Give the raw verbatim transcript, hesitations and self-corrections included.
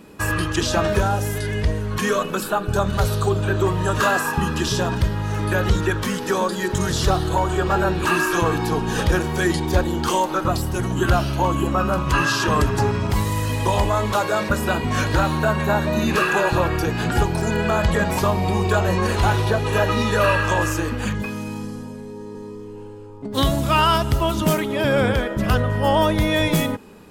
میکشم دست بیار به سمتم از کل دنیا دست میکشم. دلیل بیداری توی شبهای منن روزای تو، حرفه‌ای ترین قاب بسته روی لبهای منن روشای تو. با من قدم بزن، رفتن تقدیر پاهاته، سکون مرگ انسان بودنه، حرکت دلیل آغازه. اونقدر بزرگه تنهایی این